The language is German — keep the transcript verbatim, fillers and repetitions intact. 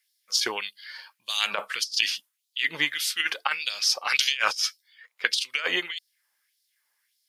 waren da plötzlich irgendwie gefühlt anders. Andreas, kennst du da irgendwie?